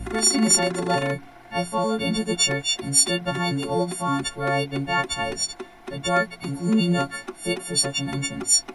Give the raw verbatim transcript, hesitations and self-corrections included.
The fold into the church and stood behind the old font where I'd been baptized. The dark and gloomy nook, fit for such an entrance.